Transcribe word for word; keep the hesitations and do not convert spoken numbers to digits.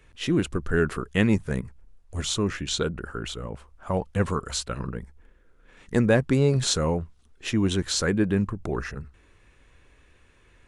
She was prepared for anything, or so she said to herself, however astounding. And that being so, she was excited in proportion.